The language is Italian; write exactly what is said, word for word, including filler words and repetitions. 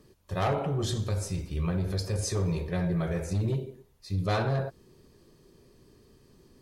Tra autobus impazziti, manifestazioni e grandi magazzini, Silvana